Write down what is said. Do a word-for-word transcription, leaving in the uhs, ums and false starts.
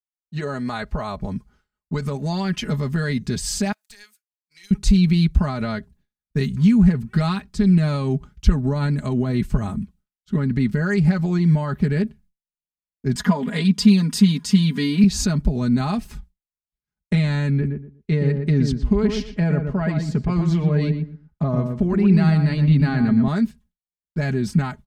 you're my problem. With the launch of a very deceptive new T V product that you have got to know to run away from. It's going to be very heavily marketed. It's called A T and T T V, simple enough. And it is pushed at a price supposedly of forty-nine ninety-nine a month. That is not